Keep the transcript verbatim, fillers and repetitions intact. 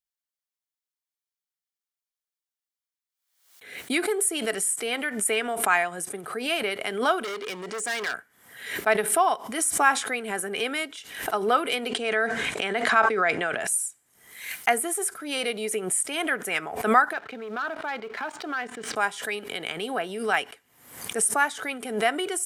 You can see that a standard XAML file has been created and loaded in the designer. By default, this splash screen has an image, a load indicator, and a copyright notice. As this is created using standard XAML, the markup can be modified to customize the splash screen in any way you like. The splash screen can then be displayed